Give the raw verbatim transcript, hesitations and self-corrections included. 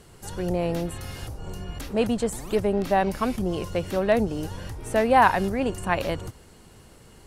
screenings, maybe just giving them company if they feel lonely. So yeah, I'm really excited.